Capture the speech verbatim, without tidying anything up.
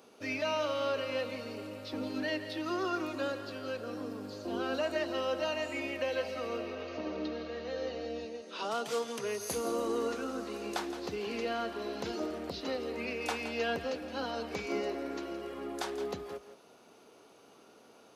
ಚೂರೆ ಚೂರು ನಾಚುವನು ಸಾಲದೆ ಹೋದರೆ ನೀಡಲು ಸೋಲು ಹಾಗೊಮ್ಮೆ ತೋರು ನೀ ಸಿಹಿಯಾದ ಅಚ್ಚರಿ ಅದಕ್ಕಾಗಿಯೇ